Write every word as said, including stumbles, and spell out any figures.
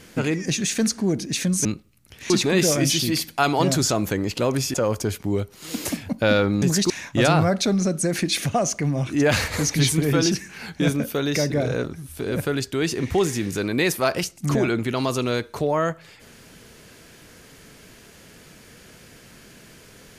Ich, ich find's gut. Ich find's gut, ne? ich, ich, ich, I'm on ja. to something. Ich glaube, ich bin auf der Spur. ähm, Richtig, also ja. man merkt schon, es hat sehr viel Spaß gemacht. Ja, das wir sind völlig, wir sind völlig, äh, völlig durch im positiven Sinne. Nee, es war echt cool. Ja. Irgendwie nochmal so eine Core-